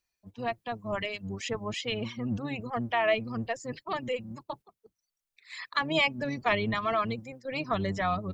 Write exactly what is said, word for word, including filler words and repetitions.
শুধু একটা ঘরে বসে বসে দুই ঘন্টা আড়াই ঘন্টা সিনেমা দেখবো আমি একদমই পারি না। আমার অনেকদিন ধরেই হলে যাওয়া হচ্ছে